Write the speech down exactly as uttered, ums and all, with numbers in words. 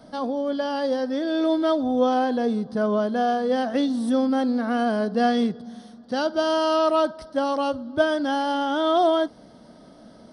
إنه لا يذل من واليت ولا يعز من عاديت، تباركت ربنا